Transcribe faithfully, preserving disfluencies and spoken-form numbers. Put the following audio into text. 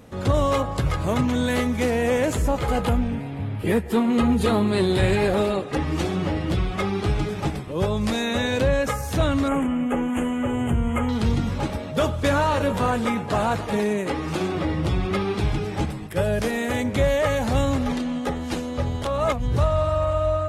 हम लेंगे सौ कदम ये तुम जो मिले हो ओ मेरे सनम, दो प्यार वाली बातें करेंगे